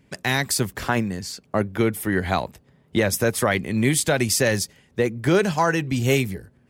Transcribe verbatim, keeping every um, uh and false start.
acts of kindness are good for your health. Yes, that's right. A new study says that good-hearted behavior,